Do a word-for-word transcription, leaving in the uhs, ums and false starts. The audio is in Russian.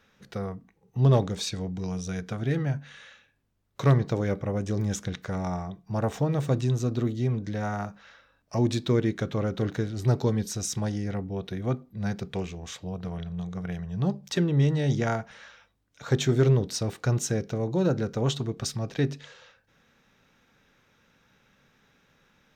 Это много всего было за это время. Кроме того, я проводил несколько марафонов один за другим для аудитории, которая только знакомится с моей работой. И вот на это тоже ушло довольно много времени. Но, тем не менее, я хочу вернуться в конце этого года для того, чтобы посмотреть,